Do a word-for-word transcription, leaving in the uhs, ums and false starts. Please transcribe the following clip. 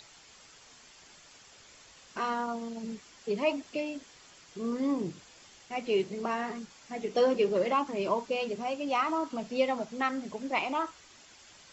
À, chị thấy cái ừm, hai triệu ba, hai triệu tư, hai triệu rưỡi đó thì ok, chị thấy cái giá đó mà chia ra một năm thì cũng rẻ đó.